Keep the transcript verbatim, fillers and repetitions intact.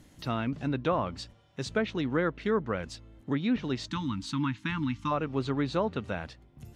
time, and the dogs, especially rare purebreds, were usually stolen, so my family thought it was a result of that.